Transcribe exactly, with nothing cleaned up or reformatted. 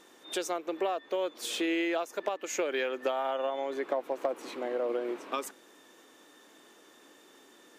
Ce s-a întâmplat tot și a scăpat ușor el, dar am auzit că au fost alții și mai greu răniți.